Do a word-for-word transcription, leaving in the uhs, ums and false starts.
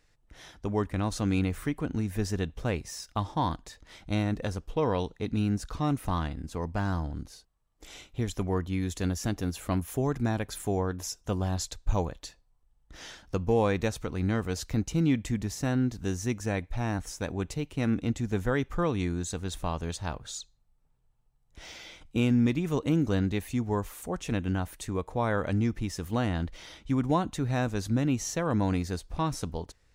The word can also mean a frequently visited place, a haunt, and as a plural, it means confines or bounds. Here's the word used in a sentence from Ford Madox Ford's The Last Poet. The boy, desperately nervous, continued to descend the zigzag paths that would take him into the very purlieus of his father's house. In medieval England, if you were fortunate enough to acquire a new piece of land, you would want to have as many ceremonies as possible